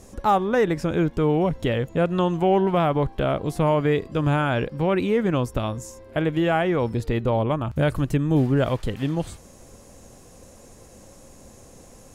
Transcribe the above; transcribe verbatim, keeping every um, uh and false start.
Alla är liksom ute och åker. Jag hade någon Volvo här borta och så har vi de här. Var är vi någonstans? Eller vi är ju obviously i Dalarna. Och jag kommer till Mora. Okej, vi måste...